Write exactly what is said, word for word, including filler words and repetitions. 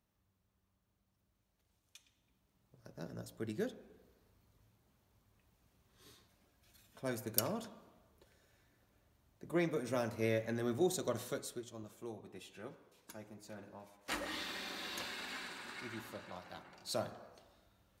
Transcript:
Like that, and that's pretty good. Close the guard. The green button's around here, and then we've also got a foot switch on the floor with this drill. So you can turn it off with your foot like that. So,